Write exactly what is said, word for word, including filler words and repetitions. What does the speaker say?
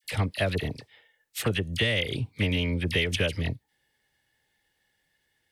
become evident for the day, meaning the day of judgment,